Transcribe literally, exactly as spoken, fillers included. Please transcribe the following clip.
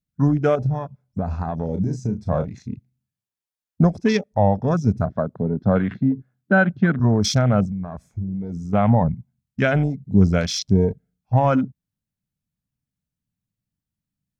رویدادها و حوادث تاریخی. نقطه آغاز تفکر تاریخی درک روشن از مفهوم زمان، یعنی گذشته، حال